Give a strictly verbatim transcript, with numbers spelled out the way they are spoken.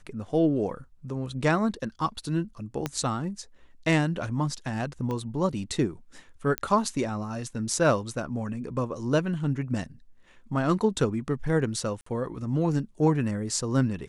in the whole war, the most gallant and obstinate on both sides, and, I must add, the most bloody too, for it cost the Allies themselves that morning above eleven hundred men. My Uncle Toby prepared himself for it with a more than ordinary solemnity.